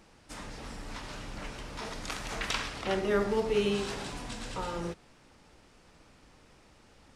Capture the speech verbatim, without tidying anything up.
And there will be um,